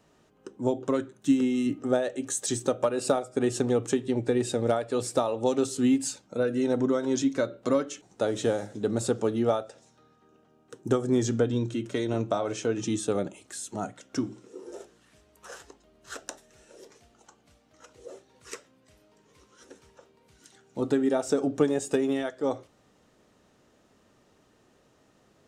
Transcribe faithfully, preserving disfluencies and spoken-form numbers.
oproti V X tři sta padesát, který jsem měl předtím, který jsem vrátil, stál o dost víc. Raději nebudu ani říkat proč, takže jdeme se podívat dovnitř bedínky Canon PowerShot G sedm X Mark dva. Otevírá se úplně stejně jako